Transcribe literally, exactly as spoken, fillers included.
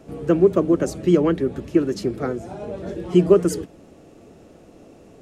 The Mutwa got a spear, wanted to kill the chimpanzee. He got the spear.